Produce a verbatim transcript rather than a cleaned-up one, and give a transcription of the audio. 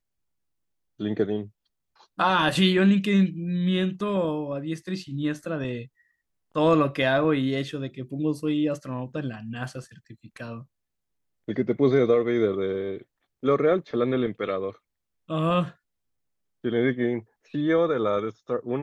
LinkedIn. Ah, sí, yo en LinkedIn miento a diestra y siniestra de todo lo que hago y hecho, de que pongo soy astronauta en la NASA certificado. El que te puse de Darth Vader de lo real, chalán del emperador. Ajá. Y le dije, C E O de la de Star,